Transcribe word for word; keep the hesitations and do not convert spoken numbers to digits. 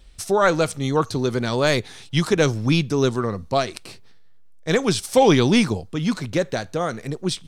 Before I left New York to live in L A, you could have weed delivered on a bike. And it was fully illegal, but you could get that done. And it was